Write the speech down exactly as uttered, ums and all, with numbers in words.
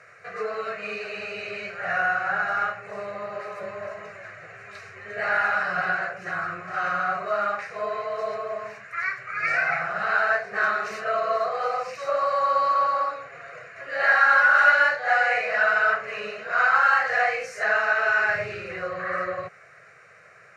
Gunita ko, lahat ng hawak ko, lahat ng loob ko, lahat ay aking alay sa iyo.